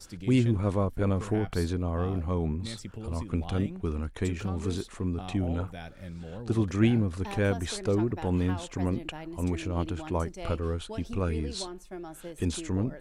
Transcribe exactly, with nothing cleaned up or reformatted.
We who have our pianofortes in our own homes and are content with an occasional visit from the tuner, little dream of the care bestowed upon the instrument on which an artist like Paderewski plays. Instrument